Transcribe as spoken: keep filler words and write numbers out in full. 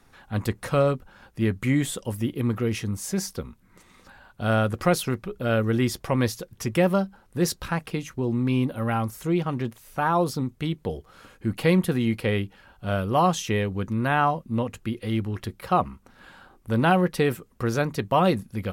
and to curb the abuse of the immigration system. Uh, the press re- uh, release promised, together, this package will mean around three hundred thousand people who came to the U K uh, last year would now not be able to come. The narrative presented by the